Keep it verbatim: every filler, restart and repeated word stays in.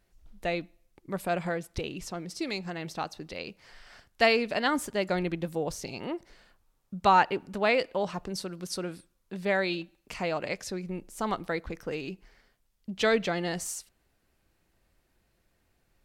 they refer to her as D, so I'm assuming her name starts with D. They've announced that they're going to be divorcing, but it, the way it all happened sort of was sort of very chaotic. So we can sum up very quickly. Joe Jonas